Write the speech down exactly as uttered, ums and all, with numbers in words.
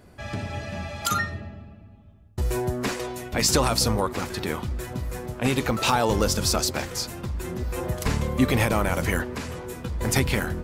I still have some work left to do. I need to compile a list of suspects. You can head on out of here. And take care.